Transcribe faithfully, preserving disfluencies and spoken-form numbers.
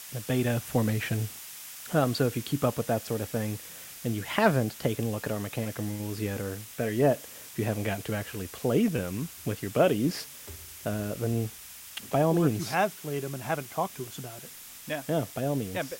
the beta formation. Um, so if you keep up with that sort of thing, and you haven't taken a look at our Mechanicum rules yet, or better yet, if you haven't gotten to actually play them with your buddies, uh, then by all or means. If you have played them and haven't talked to us about it. Yeah, yeah, by all means. Yeah,